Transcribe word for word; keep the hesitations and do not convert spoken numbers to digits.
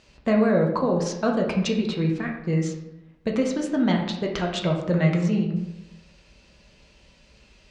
There were, of course, other contributory factors, but this was the match that touched off the magazine.